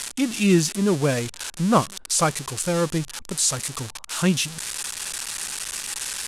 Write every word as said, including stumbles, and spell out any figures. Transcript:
It is, in a way, not psychical therapy, but psychical hygiene.